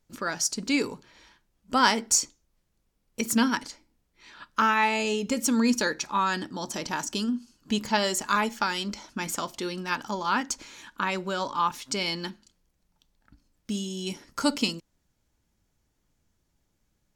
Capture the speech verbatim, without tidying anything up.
for us to do. But it's not. I did some research on multitasking because I find myself doing that a lot. I will often be cooking